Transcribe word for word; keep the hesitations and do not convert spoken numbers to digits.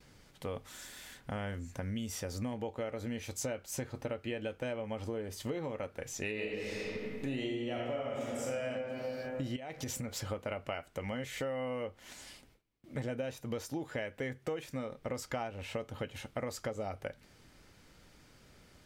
Тобто, там місія. З одного боку, я розумію, що це психотерапія для тебе, можливість виговоритись. І, і я певен, що це якісний психотерапевт, тому що глядач тебе слухає, ти точно розкажеш, що ти хочеш розказати.